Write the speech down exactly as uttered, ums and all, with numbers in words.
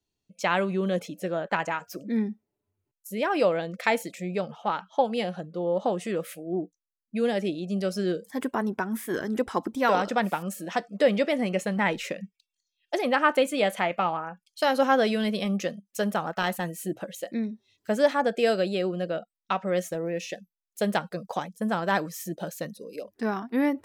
加入 Unity 这个大家族。嗯，只要有人开始去用的话，后面很多后续的服务 Unity 一定就是他就把你绑死了，你就跑不掉了。对啊，就把你绑死，他对你就变成一个生态圈。而且你知道他这次也财报啊，虽然说他的 Unity Engine 增长了大概 百分之三十四， 嗯，可是他的第二个业务那个 Opera Solution 增长更快，增长了大概 百分之五十四 左右。对啊，因为